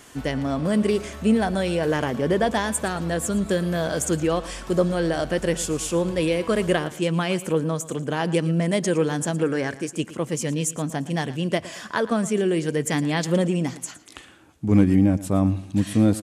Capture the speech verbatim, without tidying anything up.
Suntem mândri, vin la noi la radio. De data asta sunt în studio cu domnul Petre Șușu, e coregrafie, maestrul nostru drag, e managerul ansamblului artistic profesionist Constantin Arvinte al Consiliului Județean Iași. Bună dimineața! Bună dimineața! Mulțumesc